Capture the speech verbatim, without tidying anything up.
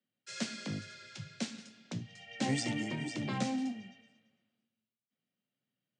Muselier, muselier.